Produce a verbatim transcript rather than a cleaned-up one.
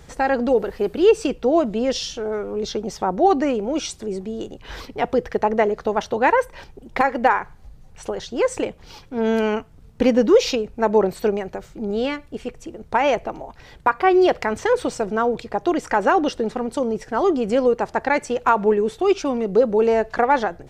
старых добрых репрессий, то бишь лишения свободы, имущества, избиений, пыток и так далее, кто во что гораст, когда, слэш, если предыдущий набор инструментов неэффективен. Поэтому пока нет консенсуса в науке, который сказал бы, что информационные технологии делают автократии а. более устойчивыми, б. более кровожадными.